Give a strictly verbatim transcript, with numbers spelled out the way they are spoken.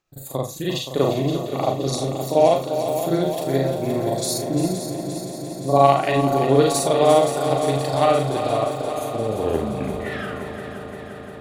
Verpflichtungen aber sofort erfüllt werden mussten, war ein größerer Kapitalbedarf erforderlich.